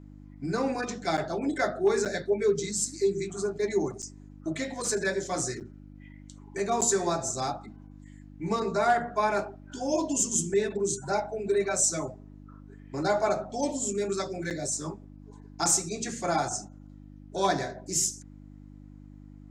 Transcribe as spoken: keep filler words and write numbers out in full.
Não mande carta. A única coisa é, como eu disse em vídeos anteriores, o que, que você deve fazer? Pegar o seu WhatsApp, mandar para todos os membros da congregação. Mandar para todos os membros da congregação a seguinte frase: olha,